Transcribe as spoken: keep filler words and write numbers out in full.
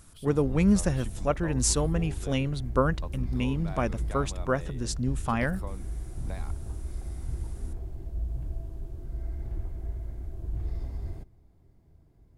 Were the wings that had fluttered in so many flames burnt and maimed by the first breath of this new fire?